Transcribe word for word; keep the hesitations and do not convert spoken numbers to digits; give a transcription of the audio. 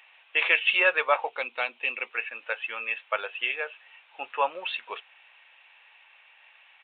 Ejercía de bajo cantante en representaciones palaciegas junto a músicos